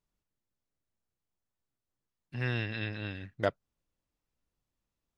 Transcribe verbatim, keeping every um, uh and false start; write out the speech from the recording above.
อืมอืมอืมแบบ